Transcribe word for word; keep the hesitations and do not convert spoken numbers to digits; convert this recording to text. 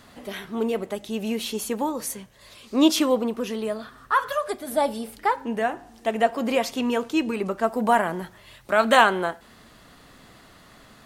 Это, мне бы такие вьющиеся волосы, ничего бы не пожалела. А вдруг это завивка? Да, тогда кудряшки мелкие были бы, как у барана. Правда, Анна?